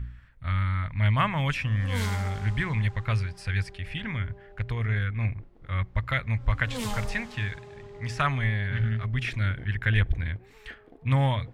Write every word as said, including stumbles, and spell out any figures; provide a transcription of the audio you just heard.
Моя мама очень любила мне показывать советские фильмы, которые, ну, по, ну, по качеству картинки не самые mm-hmm. обычно великолепные. Но